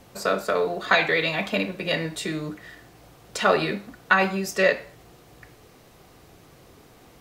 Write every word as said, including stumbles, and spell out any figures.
So, so hydrating. I can't even begin to tell you. I used it